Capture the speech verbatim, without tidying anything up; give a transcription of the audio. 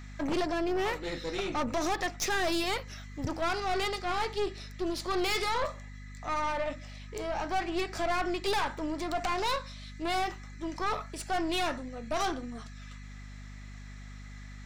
आग लगाने में, और बहुत अच्छा है ये। दुकान वाले ने कहा कि तुम इसको ले जाओ और अगर ये खराब निकला तो मुझे बताना, मैं तुमको इसका नया दूंगा, डबल दूंगा।